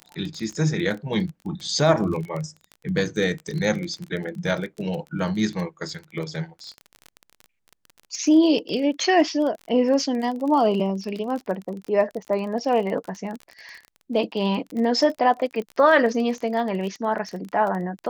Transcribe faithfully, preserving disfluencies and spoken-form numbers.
El chiste sería como impulsarlo más, en vez de detenerlo y simplemente darle como la misma educación que los demás. Sí, y de hecho eso, eso es una como de las últimas perspectivas que está viendo sobre la educación, de que no se trate que todos los niños tengan el mismo resultado, ¿no?